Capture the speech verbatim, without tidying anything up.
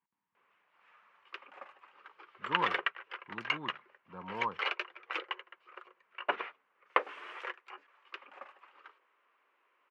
Донь, не будь, домой.